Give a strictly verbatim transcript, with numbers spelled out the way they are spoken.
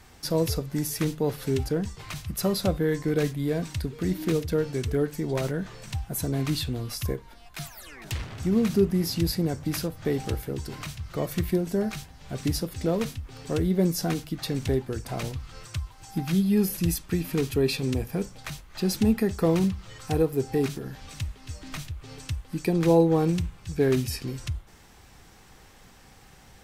Results of this simple filter, it's also a very good idea to pre-filter the dirty water as an additional step. You will do this using a piece of paper filter, coffee filter, a piece of cloth, or even some kitchen paper towel. If you use this pre-filtration method, just make a cone out of the paper. You can roll one very easily.